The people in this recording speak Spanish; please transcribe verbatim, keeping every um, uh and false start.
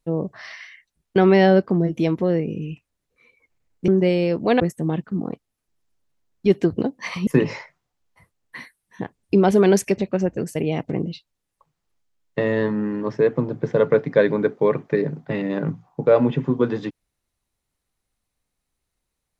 pero no me he dado como el tiempo de, de bueno, pues tomar como en YouTube, ¿no? Sí. Ajá. Y más o menos, ¿qué otra cosa te gustaría aprender? Em, no sé, de pronto empezar a practicar algún deporte. Em, jugaba mucho fútbol desde